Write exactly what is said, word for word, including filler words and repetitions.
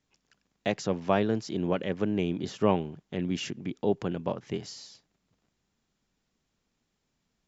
acts of violence in whatever name is wrong, and we should be open about this.